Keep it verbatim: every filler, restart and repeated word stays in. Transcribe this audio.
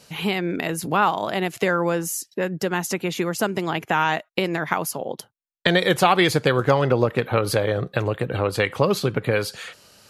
him as well, and if there was a domestic issue or something like that in their household. And it's obvious that they were going to look at Jose and, and look at Jose closely, because